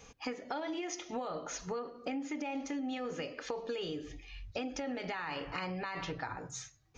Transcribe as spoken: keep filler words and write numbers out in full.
His earliest works were incidental music for plays, intermedi and madrigals.